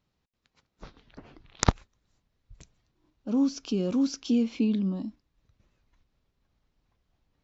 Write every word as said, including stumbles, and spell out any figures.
русские русские фильмы